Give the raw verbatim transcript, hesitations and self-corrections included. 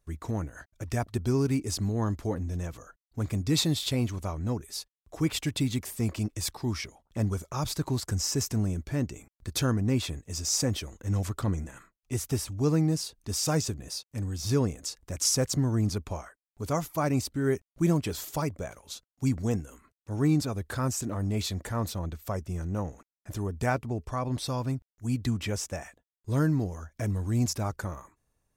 Recorner. Adaptability is more important than ever. When conditions change without notice, quick strategic thinking is crucial. And with obstacles consistently impending, determination is essential in overcoming them. It's this willingness, decisiveness, and resilience that sets Marines apart. With our fighting spirit, we don't just fight battles, we win them. Marines are the constant our nation counts on to fight the unknown. And through adaptable problem solving, we do just that. Learn more at marines dot com.